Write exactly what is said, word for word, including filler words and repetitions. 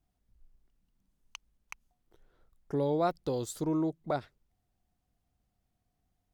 Klowato surulukba.